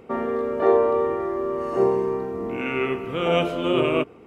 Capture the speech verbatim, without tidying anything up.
Dear Bethlehem.